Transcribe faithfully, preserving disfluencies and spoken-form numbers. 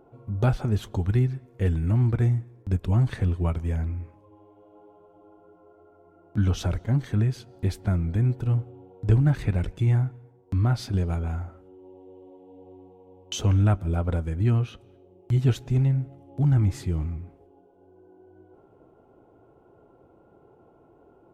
vas a descubrir el nombre de tu ángel guardián. Los arcángeles están dentro de una jerarquía más elevada. Son la palabra de Dios y ellos tienen una misión.